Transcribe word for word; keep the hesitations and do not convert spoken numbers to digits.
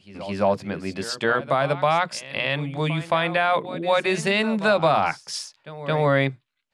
he's ultimately disturbed by the box, and will you find out what is in the box? Don't worry.